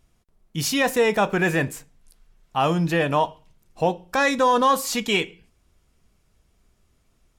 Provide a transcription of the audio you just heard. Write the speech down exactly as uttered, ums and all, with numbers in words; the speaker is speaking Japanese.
石屋製菓プレゼンツアウンジェイの北海道の四季。